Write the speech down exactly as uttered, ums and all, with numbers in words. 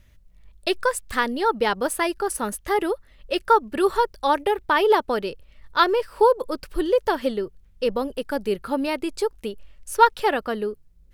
ଏକ ସ୍ଥାନୀୟ ବ୍ୟାବସାୟିକ ସଂସ୍ଥାରୁ ଏକ ବୃହତ୍ ଅର୍ଡର ପାଇଲା ପରେ, ଆମେ ଖୁବ୍ ଉତ୍‌ଫୁଲ୍ଲିତ ହେଲୁ ଏବଂ ଏକ ଦୀର୍ଘମିଆଦୀ ଚୁକ୍ତି ସ୍ୱାକ୍ଷର କଲୁ।